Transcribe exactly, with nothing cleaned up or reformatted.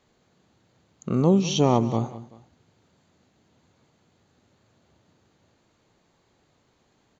ну жаба